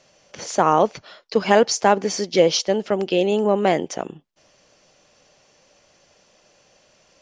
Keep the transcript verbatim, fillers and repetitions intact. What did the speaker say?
south to help stop the suggestion from gaining momentum.